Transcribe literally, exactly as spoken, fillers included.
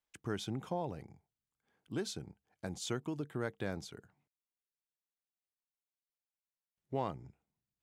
person calling. Listen and circle the correct answer. one.